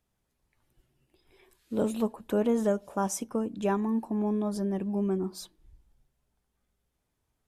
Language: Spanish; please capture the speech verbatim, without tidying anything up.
Los locutores del clásico llaman como unos energúmenos.